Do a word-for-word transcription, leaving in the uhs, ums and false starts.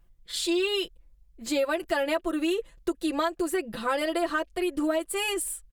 शी! जेवण करण्यापूर्वी तू किमान तुझे घाणेरडे हात तरी धुवायचेस.